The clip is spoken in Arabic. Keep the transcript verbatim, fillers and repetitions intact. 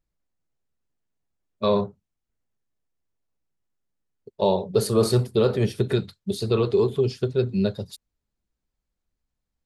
اه اه بس بس انت دلوقتي مش فكره، بس انت دلوقتي قلته مش فكره انك هتست...